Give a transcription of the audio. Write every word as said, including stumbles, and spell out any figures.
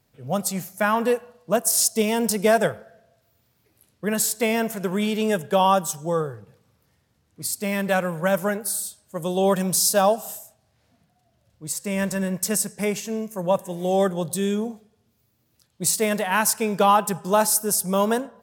And once you've found it, let's stand together. We're going to stand for the reading of God's Word. We stand out of reverence for the Lord Himself. We stand in anticipation for what the Lord will do. We stand asking God to bless this moment